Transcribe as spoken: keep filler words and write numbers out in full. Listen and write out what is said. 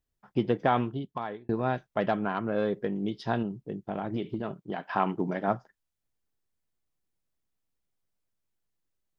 กิจกรรมที่ไปคือว่าไปดำน้ำเลยเป็นมิชชั่นเป็นภารกิจที่ต้องอยากทำถูกไหมครับ